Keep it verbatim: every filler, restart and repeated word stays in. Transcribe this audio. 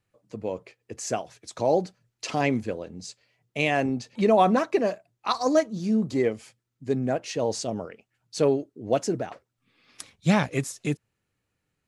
the book itself. It's called Time Villains. And, you know, I'm not going to, I'll let you give the nutshell summary. So what's it about? Yeah, it's, it's